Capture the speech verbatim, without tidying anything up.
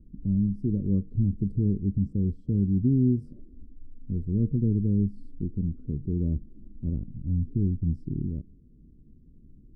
And you can see that we're connected to it. We can say show D Bs. There's the local database. We can create data, all that. And here you can see uh,